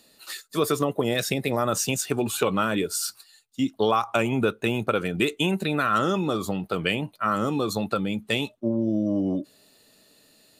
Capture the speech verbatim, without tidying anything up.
Se vocês não conhecem, entrem lá nas Ciências Revolucionárias, que lá ainda tem para vender. Entrem na Amazon também. A Amazon também tem o...